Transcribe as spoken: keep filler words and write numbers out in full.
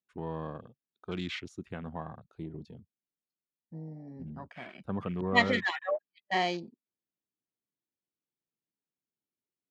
说隔离十四天的话可以入境。嗯嗯， ，OK。他们很多但是哪周现在